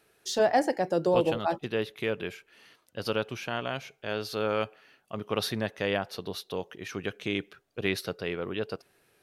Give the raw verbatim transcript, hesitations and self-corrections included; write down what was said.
És ezeket a dolgokat... Bocsánat, ide egy kérdés. Ez a retusálás, ez amikor a színekkel játszadoztok, és ugye a kép részleteivel, ugye? Tehát